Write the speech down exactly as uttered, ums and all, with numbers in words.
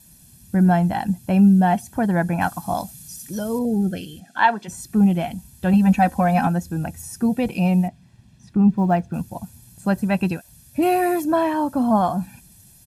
Remind them they must pour the rubbing alcohol slowly. I would just spoon it in. Don't even try pouring it on the spoon. Like, scoop it in spoonful by spoonful. So let's see if I can do it. Here's my alcohol.